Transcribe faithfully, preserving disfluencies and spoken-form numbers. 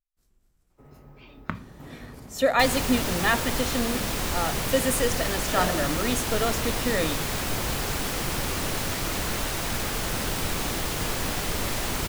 Sir Isaac Newton, mathematician, uh, physicist, and astronomer. Marie Skłodowska-Curie.